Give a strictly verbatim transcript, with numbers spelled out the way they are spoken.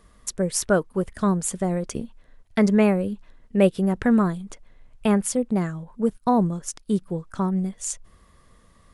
Jasper spoke with calm severity, and Mary, making up her mind, answered now with almost equal calmness.